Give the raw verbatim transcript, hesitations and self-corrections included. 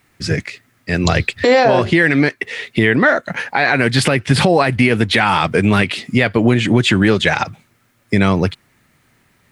music. And like, yeah. well, here in here in America, I, I don't know, just like this whole idea of the job and like, yeah, but what's your, what's your real job? You know, like